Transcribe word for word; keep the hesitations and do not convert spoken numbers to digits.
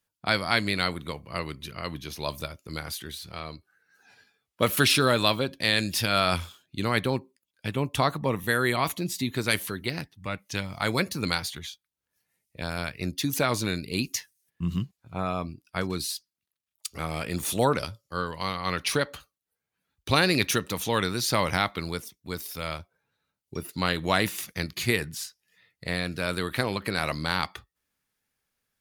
I, I mean, I would go, I would, I would just love that, the Masters. Um, but for sure, I love it. And, uh, you know, I don't, I don't talk about it very often, Steve, because I forget, but uh, I went to the Masters uh, in two thousand eight. Mm-hmm. Um, I was uh, in Florida or on, on a trip, planning a trip to Florida. This is how it happened with, with, uh, with my wife and kids. And uh, they were kind of looking at a map.